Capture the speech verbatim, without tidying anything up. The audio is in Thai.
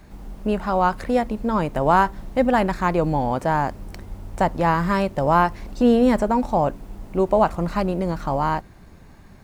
มีภาวะเครียดนิดหน่อยแต่ว่าไม่เป็นไรนะคะเดี๋ยวหมอจะจัดยาให้แต่ว่าทีนี้เนี่ยจะต้องขอรู้ประวัติคนไข้นิดนึงอะค่ะว่า